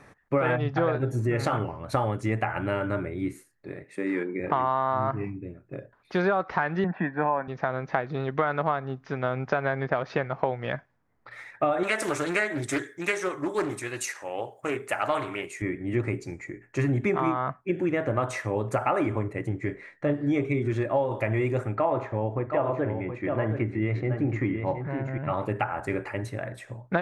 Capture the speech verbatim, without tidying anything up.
不然所以你就大家就直接上嗯网，上网直接打那那没意思。对，所以有一个有空啊，间这样，对。就是要弹进去之后你才能踩进去，不然的话你只能站在那条线的后面。呃，应该这么说，应该你觉应该说，如果你觉得球会砸到里面去，你就可以进去。就是你并不一啊，并不一定要等到球砸了以后你才进去，但你也可以就是哦，感觉一个很高的球会掉到这里面去，那你可以直接先进去以后，然后再打这个弹起来的球。那